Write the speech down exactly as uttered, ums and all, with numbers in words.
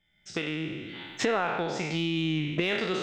sei lá, conseguir dentro dos